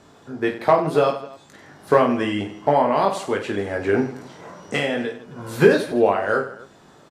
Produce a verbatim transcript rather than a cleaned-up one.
that comes up from the on-off switch of the engine, and this wire